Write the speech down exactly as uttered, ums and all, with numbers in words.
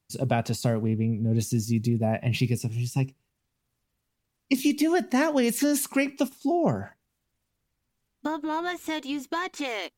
about to start weaving, notices you do that, and she gets up and she's like, if you do it that way, it's going to scrape the floor. But Mama said use magic.